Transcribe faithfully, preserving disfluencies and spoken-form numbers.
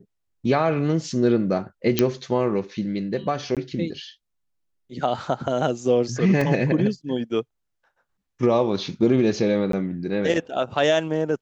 Yarının Sınırında, Edge of Tomorrow filminde başrol Hey, kimdir? ya zor soru. Tom Cruise muydu? Bravo, şıkları bile söylemeden bildin, evet. Evet abi, hayal meyal